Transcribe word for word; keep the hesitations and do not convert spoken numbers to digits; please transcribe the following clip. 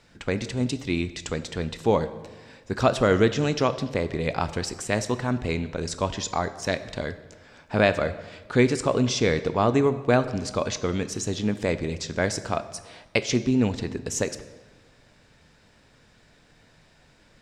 twenty twenty-three to twenty twenty-four. The cuts were originally dropped in February after a successful campaign by the Scottish arts sector. However, Creative Scotland shared that while they were welcomed the Scottish Government's decision in February to reverse the cuts, it should be noted that the six